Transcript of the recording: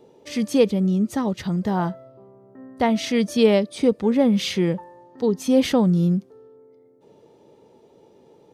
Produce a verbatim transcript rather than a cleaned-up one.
是借着您造成的，但世界却不认识、不接受您。